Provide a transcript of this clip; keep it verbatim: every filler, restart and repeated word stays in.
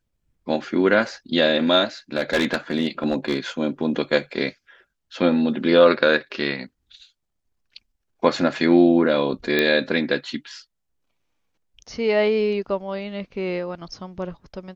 como figuras y además la carita feliz, como que suben puntos cada vez que, suben multiplicador cada vez que juegas una figura o te da treinta chips. Sí, hay comodines que, bueno, son para justamente